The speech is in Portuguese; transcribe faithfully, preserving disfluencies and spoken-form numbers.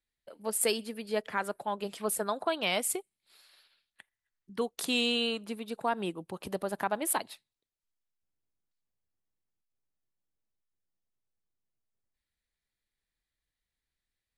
você ir dividir a casa com alguém que você não conhece do que dividir com um amigo, porque depois acaba a amizade.